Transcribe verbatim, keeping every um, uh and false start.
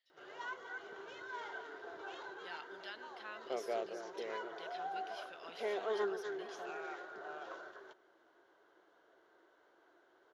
Ja, und dann kam es oh zu diesem Tag und der kam wirklich für euch völlig aus dem Nichts.